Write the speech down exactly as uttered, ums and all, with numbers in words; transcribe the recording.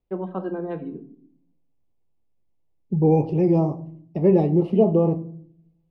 que eu vou fazer na minha vida. Bom, que legal. É verdade, meu filho adora